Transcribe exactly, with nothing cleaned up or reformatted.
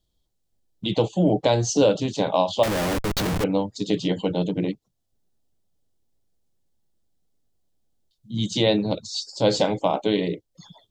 你的父母干涉，就讲啊，算了，就结婚咯，直接结婚了，对不对？意见和和想法，对，